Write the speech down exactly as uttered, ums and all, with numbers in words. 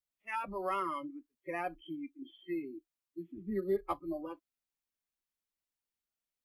tab around with the tab key, you can see this is the up in the left